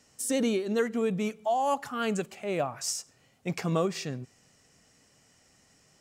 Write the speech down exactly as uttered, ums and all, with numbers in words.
city, and there would be all kinds of chaos and commotion.